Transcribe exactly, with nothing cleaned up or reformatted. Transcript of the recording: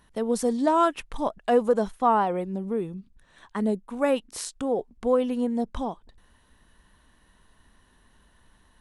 There was a large pot over the fire in the room, and a great stork boiling in the pot.